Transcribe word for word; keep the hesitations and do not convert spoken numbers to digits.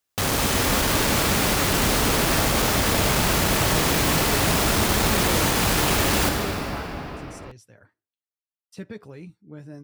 Stays there. Typically, within